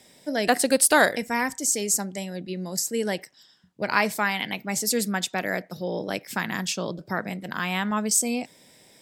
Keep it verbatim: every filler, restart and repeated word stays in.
Like, that's a good start. If I have to say something, it would be mostly like what I find, and like my sister's much better at the whole like financial department than I am, obviously.